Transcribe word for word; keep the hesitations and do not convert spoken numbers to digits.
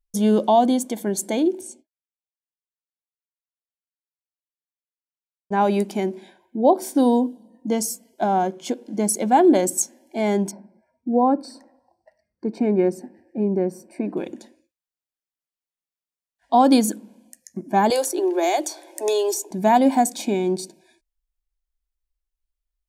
you all these different states. Now you can walk through this, uh, this event list and watch the changes in this tree grid. All these values in red means the value has changed.